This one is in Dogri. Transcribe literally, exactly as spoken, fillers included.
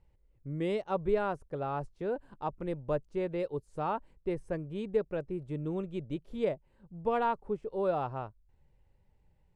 में अभ्यास क्लासा च अपने बच्चे दे उत्साह ते संगीत दे प्रति जुनून गी दिक्खियै बड़ा खुश होआ हा।